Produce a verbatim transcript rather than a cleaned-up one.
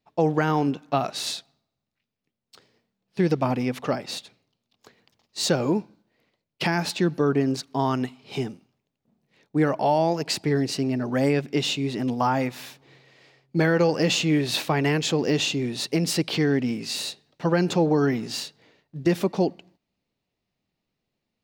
around us through the body of Christ. So, cast your burdens on him. We are all experiencing an array of issues in life: marital issues, financial issues, insecurities, parental worries, difficult